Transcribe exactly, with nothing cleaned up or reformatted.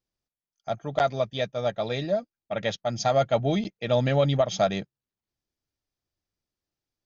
Ha trucat la tieta de Calella perquè es pensava que avui era el meu aniversari.